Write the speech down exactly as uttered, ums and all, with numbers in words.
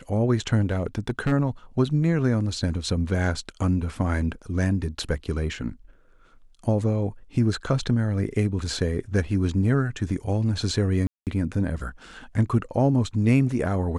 always turned out that the Colonel was merely on the scent of some vast, undefined, landed speculation, although he was customarily able to say that he was nearer to the all-necessary ingredient than ever, and could almost name the hour